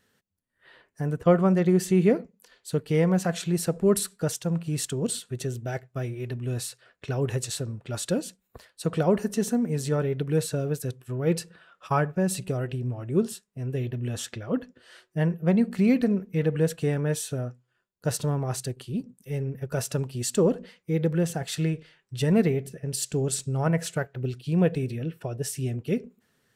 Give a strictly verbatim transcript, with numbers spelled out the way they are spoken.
And the third one that you see here, so K M S actually supports custom key stores, which is backed by A W S Cloud H S M clusters. So Cloud H S M is your A W S service that provides hardware security modules in the A W S cloud. And when you create an A W S K M S uh, customer master key in a custom key store, A W S actually generates and stores non-extractable key material for the C M K